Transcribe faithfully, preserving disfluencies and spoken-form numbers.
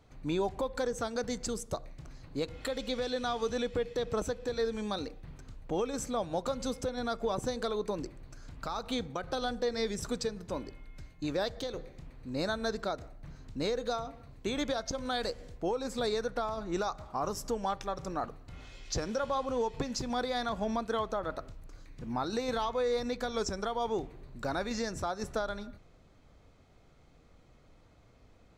మీ ఒక్కొక్కరి సంగతి చూస్తా. ఎక్కడికి వెళ్ళినా వదిలిపెట్టే ప్రసక్తే లేదు మిమ్మల్ని. పోలీసులో ముఖం చూస్తేనే నాకు అసహ్యం కలుగుతుంది. కాకి బట్టలంటేనే విసుగు చెందుతోంది. ఈ వ్యాఖ్యలు నేనన్నది కాదు, నేరుగా టీడీపీ అచ్చెన్నాయుడే పోలీసుల ఎదుట ఇలా అరుస్తూ మాట్లాడుతున్నాడు. చంద్రబాబును ఒప్పించి మరీ ఆయన హోంమంత్రి అవుతాడట. మళ్ళీ రాబోయే ఎన్నికల్లో చంద్రబాబు ఘన విజయం సాధిస్తారని